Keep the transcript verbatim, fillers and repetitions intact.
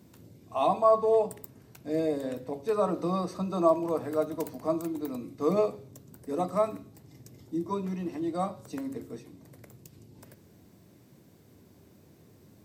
아마도 에, 독재자를 더 선전함으로 해가지고 북한 주민들은 더 열악한 인권유린 행위가 진행될 것입니다.